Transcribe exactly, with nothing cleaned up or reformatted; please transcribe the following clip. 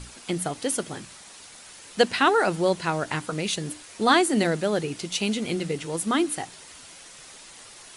and self-discipline. The power of willpower affirmations lies in their ability to change an individual's mindset.